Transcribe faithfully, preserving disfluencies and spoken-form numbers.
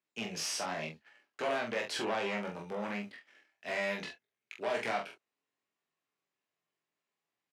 insane. Got home about two a.m. in the morning and woke up